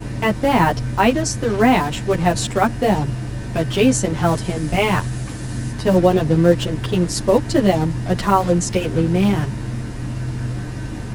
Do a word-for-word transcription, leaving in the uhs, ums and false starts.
At that, Idas the rash would have struck them, but Jason held him back, till one of the merchant kings spoke to them, a tall and stately man.